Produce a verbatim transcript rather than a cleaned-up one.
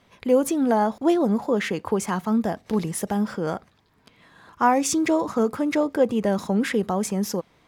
流进了威文霍水库下方的布里斯班河。而新州和昆州各地的洪水保险所